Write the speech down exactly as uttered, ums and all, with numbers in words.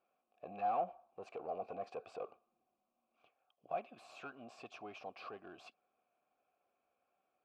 And now, let's get rolling with the next episode. Why do certain situational triggers